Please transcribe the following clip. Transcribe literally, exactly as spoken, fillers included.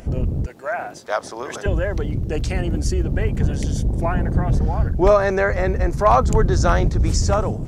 the, the grass. Absolutely. They're still there, but you, they can't even see the bait because it's just flying across the water. Well, and they're and, and frogs were designed to be subtle.